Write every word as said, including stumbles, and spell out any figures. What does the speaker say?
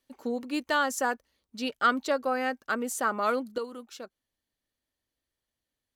खूब गितां आसात जीं आमच्या गोंयांत आमी सांबाळून दवरूंक शक